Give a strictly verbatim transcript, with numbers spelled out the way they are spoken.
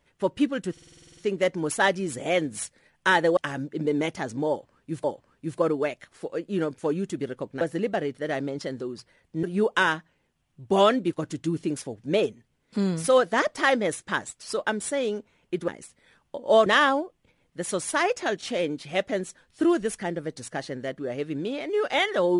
For people to th- think that Mosadi's hands are the um, matters more, you've got, you've got to work for, you know, for you to be recognized. It was deliberate that I mentioned those. You are born because to do things for men. Hmm. So that time has passed. So I'm saying it was. Or now, the societal change happens through this kind of a discussion that we are having, me and you and the whole